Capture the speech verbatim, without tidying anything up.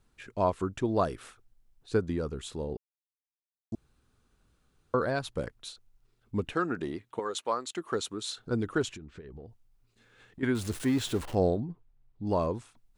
offered to life," said the other slowly. "Are aspects. Maternity corresponds to Christmas and the Christian fable. It is the feast of home, love,